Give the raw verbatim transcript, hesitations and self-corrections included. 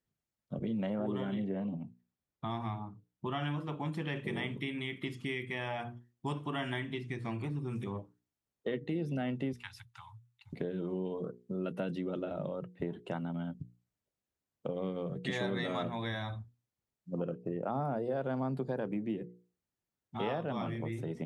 अभी नए वाले पुराने। गाने जो है ना। हाँ हाँ हाँ। पुराने मतलब कौन से टाइप के, वो नाइनटीन एटीज के क्या? बहुत पुराने नाइनटीज के सॉन्ग कैसे सुनते हो? एटीज नाइनटीज कह सकते हो, क्योंकि वो लता जी वाला, और फिर क्या नाम है, अ, ए आर किशोर दा, रहमान हो गया। मदर थे। हाँ, ए आर रहमान तो खैर अभी भी है। ए हाँ आर वो तो रहमान अभी बहुत भी। सही